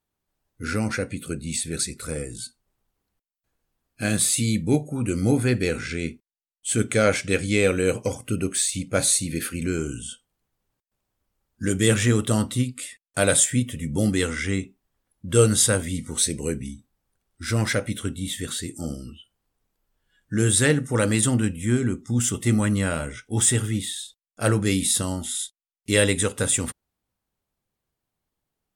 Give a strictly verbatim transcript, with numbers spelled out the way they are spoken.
Jean chapitre dix, verset treize. Ainsi beaucoup de mauvais bergers se cachent derrière leur orthodoxie passive et frileuse. Le berger authentique, à la suite du bon berger, donne sa vie pour ses brebis. Jean chapitre dix, verset onze. Le zèle pour la maison de Dieu le pousse au témoignage, au service, à l'obéissance et à l'exhortation.